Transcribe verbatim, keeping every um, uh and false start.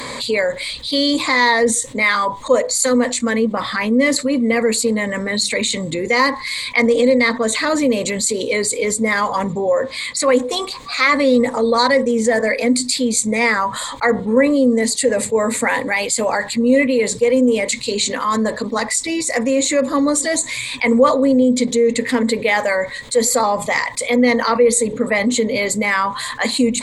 here. He has now put so much money behind this. We've never seen an administration do that. And the Indianapolis Housing Agency is, is now on board. So I think having a lot of these other entities now are bringing this to the forefront, right? So our community is getting the education on the complexities of the issue of homelessness and what we need to do to come together to solve that. And then obviously prevention is now a huge